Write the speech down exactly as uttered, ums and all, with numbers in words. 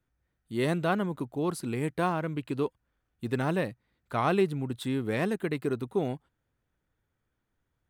ஏன் தான் நமக்கு கோர்ஸ் லேட்டா ஆரம்பிக்குதோ, இதுனால காலேஜ் முடிச்சு வேல கிடைக்கறதுக்கும்